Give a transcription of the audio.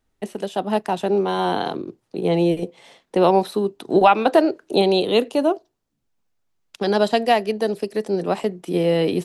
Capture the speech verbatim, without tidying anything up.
الناس اللي شبهك عشان ما يعني تبقى مبسوط. وعامة يعني غير كده، انا بشجع جدا فكرة ان الواحد ي-